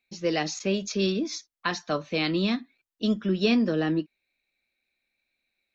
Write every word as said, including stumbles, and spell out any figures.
desde las Seychelles hasta Oceanía, incluyendo la micronesia.